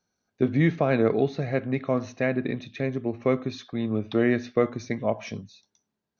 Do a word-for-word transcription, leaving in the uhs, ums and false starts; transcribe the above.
The viewfinder also had Nikon's standard interchangeable focus screen with various focusing options.